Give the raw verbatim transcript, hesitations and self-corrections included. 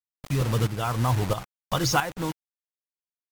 और मददगार ना होगा। और इस आयत में